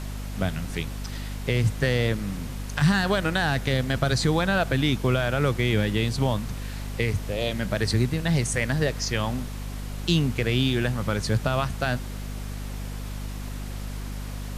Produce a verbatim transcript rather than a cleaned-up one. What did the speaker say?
Bueno, en fin. Este... Ajá, bueno, nada, que me pareció buena la película, era lo que iba, James Bond. Este, me pareció que tiene unas escenas de acción increíbles, me pareció está bastante